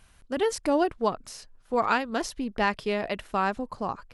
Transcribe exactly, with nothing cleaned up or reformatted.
Let us go at once, for I must be back here at five o'clock.